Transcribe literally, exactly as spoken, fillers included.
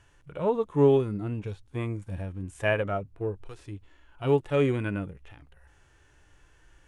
But all the cruel and unjust things that have been said about poor pussy I will tell you in another chapter.